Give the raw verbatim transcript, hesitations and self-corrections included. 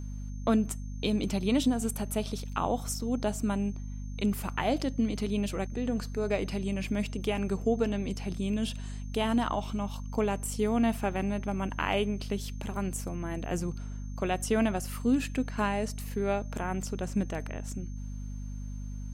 Und im Italienischen ist es tatsächlich auch so, dass man in veraltetem Italienisch oder Bildungsbürger-Italienisch, möchte gern gehobenem Italienisch gerne auch noch Colazione verwendet, wenn man eigentlich Pranzo meint. Also Colazione, was Frühstück heißt, für Pranzo das Mittagessen.